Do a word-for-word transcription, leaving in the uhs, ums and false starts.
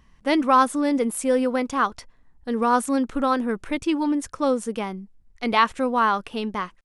Then Rosalind and Celia went out, and Rosalind put on her pretty woman's clothes again, and after a while came back.